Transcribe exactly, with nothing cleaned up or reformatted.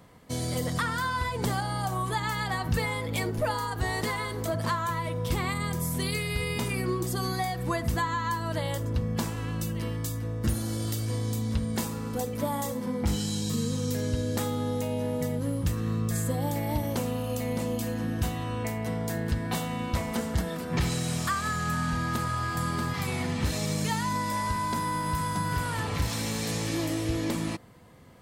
And I know that I've been improvident, but I can't seem to live without it. But then you say I'm gone.